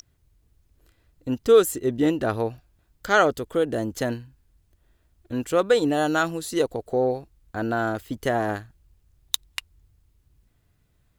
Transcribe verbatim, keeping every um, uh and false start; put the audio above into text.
Ntoosi ebien da hɔ. Carrot kor da nkyɛn. Ntorɔba nyinaa n'ahosu yɛ kɔkɔɔ anaa fitaa.